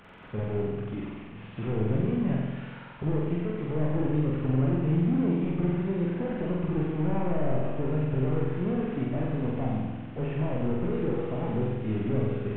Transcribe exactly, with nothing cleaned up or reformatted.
такие тяжелые ранения. Вот, и в итоге была полмесяца коммунальной июня, и присоединение к церкви, оно подразумевало такой, знаете, приговор к смерти, и поэтому там очень мало было прериев, само Бетти Бёрнсли.